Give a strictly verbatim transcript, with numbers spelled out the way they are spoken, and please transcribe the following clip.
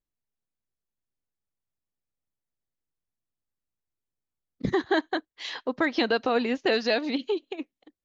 O porquinho da Paulista eu já vi.